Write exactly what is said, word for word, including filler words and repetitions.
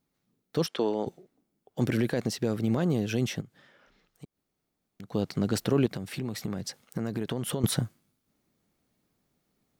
то, что он привлекает на себя внимание женщин, куда-то на гастроли, там, в фильмах снимается. Она говорит, он солнце.